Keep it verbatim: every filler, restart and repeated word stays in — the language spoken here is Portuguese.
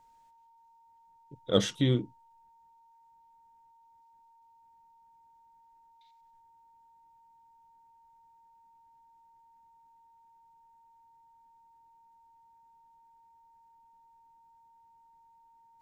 Acho que